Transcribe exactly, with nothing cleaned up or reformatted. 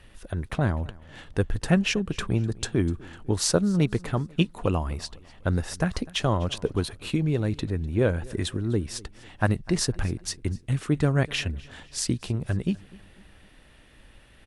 and cloud, the potential between the two will suddenly become equalized, and the static charge that was accumulated in the Earth is released, and it dissipates in every direction, seeking an equal